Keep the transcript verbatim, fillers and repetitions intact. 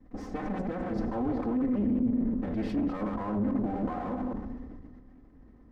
Second step is always going to be addition of our new profile.